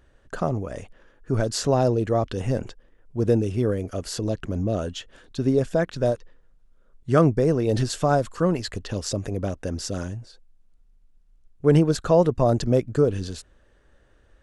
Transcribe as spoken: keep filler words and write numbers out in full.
Conway, who had slyly dropped a hint, within the hearing of Selectman Mudge, to the effect that young Bailey and his five cronies could tell something about them signs. When he was called upon to make good his